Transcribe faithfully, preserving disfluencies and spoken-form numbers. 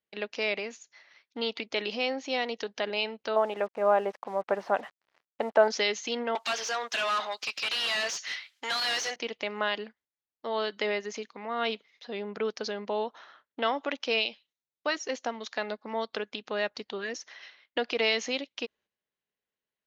lo que eres, ni tu inteligencia, ni tu talento, ni lo que vales como persona. Entonces, si no pasas a un trabajo que querías, no debes sentirte mal o debes decir como, ay, soy un bruto, soy un bobo. No, porque pues están buscando como otro tipo de aptitudes. No quiere decir que